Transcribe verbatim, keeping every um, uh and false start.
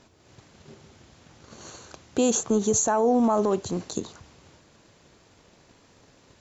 песня есаул молоденький